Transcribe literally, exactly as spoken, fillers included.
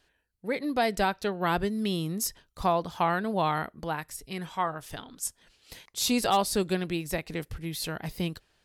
written by Doctor Robin Means, called Horror Noir: Blacks in Horror Films. She's also going to be executive producer, I think,